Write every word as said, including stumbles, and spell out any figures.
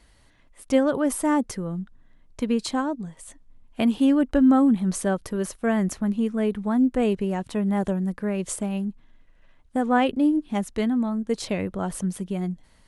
Still it was sad to him to be childless, and he would bemoan himself to his friends when he laid one baby after another in the grave, saying, "The lightning has been among the cherry blossoms again."